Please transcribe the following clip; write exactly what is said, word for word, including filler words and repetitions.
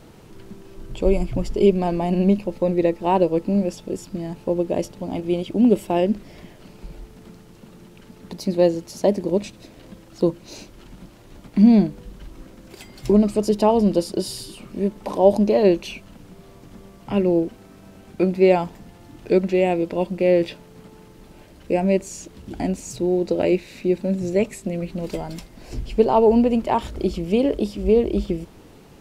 Entschuldigung, ich musste eben mal mein Mikrofon wieder gerade rücken. Das ist mir vor Begeisterung ein wenig umgefallen. Beziehungsweise zur Seite gerutscht. So. Hm. hundertvierzigtausend, das ist... Wir brauchen Geld. Hallo. Irgendwer. Irgendwer, wir brauchen Geld. Wir haben jetzt eins, zwei, drei, vier, fünf, sechs nämlich nur dran. Ich will aber unbedingt acht. Ich will, ich will, ich will.